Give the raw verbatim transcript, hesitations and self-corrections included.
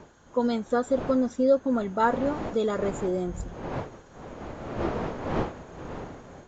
comenzó a ser conocido como el barrio de La Residencia.